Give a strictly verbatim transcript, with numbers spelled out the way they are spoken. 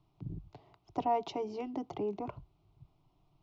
вторая часть зельды трейлер